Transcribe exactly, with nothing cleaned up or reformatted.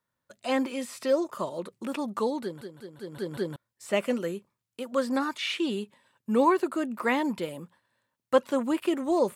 and is still called Little Golden. Secondly, it was not she, nor the good grandame, but the wicked wolf